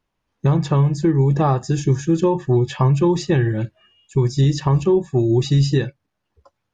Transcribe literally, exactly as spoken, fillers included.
杨成，字如大，直属苏州府长洲县人，祖籍常州府无锡县。